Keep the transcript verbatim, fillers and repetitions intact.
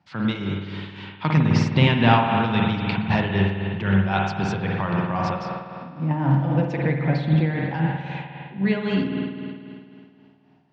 For me, how can they stand out and really be competitive during that specific part of the process? Yeah, well, that's a great question, Jared. Um, really,